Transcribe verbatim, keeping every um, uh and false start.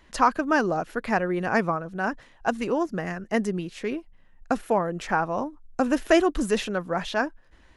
talk of my love for Katerina Ivanovna, of the old man and Dmitri, of foreign travel, of the fatal position of Russia.